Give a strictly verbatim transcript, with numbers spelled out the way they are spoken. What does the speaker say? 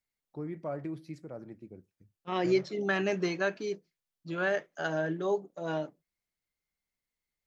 कोई भी पार्टी उस चीज पे राजनीति करती है। हाँ, ये चीज मैंने देखा कि जो है आ, लोग आ,